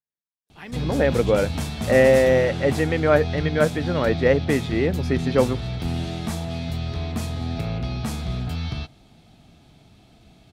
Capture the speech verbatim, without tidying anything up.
Eu não lembro agora. É, é de MMORPG não, é de R P G, não sei se você já ouviu